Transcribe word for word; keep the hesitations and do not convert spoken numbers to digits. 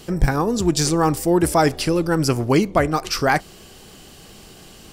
ten pounds, which is around four to five kilograms of weight by not tracking